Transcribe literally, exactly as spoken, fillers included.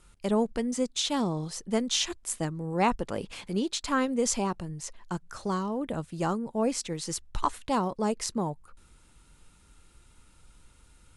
It opens its shells, then shuts them rapidly, and each time this happens, a cloud of young oysters is puffed out like smoke.